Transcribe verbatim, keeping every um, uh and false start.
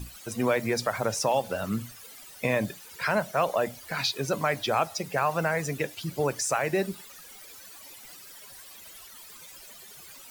those new ideas for how to solve them, and kind of felt like, gosh, is it my job to galvanize and get people excited?